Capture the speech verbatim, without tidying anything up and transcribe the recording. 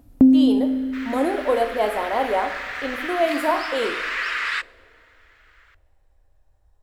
तीन म्हणून ओळखल्या जाणाऱ्या इन्फ्लुएन्झा ए